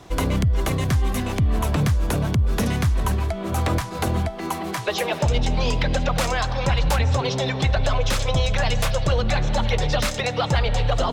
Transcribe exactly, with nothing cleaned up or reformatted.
Зачем я помню те дни, когда с тобой мы окунались в море солнечной любви? Тогда мы чувствами не играли, все было как в сказке. Сейчас же перед глазами давал